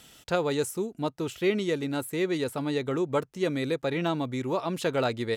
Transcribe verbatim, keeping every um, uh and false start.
ಗರಿಷ್ಠ ವಯಸ್ಸು ಮತ್ತು ಶ್ರೇಣಿಯಲ್ಲಿನ ಸೇವೆಯ ಸಮಯಗಳು ಬಡ್ತಿಯ ಮೇಲೆ ಪರಿಣಾಮ ಬೀರುವ ಅಂಶಗಳಾಗಿವೆ.